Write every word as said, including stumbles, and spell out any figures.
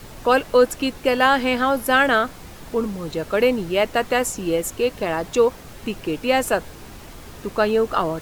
Call अचकीत केला हें हांव जाणां, पूण म्हजे कडेन येता त्या सी.एस.के. खेळाच्यो तिकेटी आसात. तुका येवंक आवडटा?